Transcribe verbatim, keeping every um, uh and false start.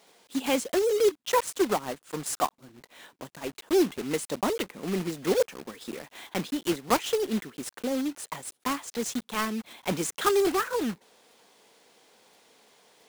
He has only just arrived from Scotland, but I told him Mister Bundercombe and his daughter were here, and he is rushing into his clothes as fast as he can, and is coming round.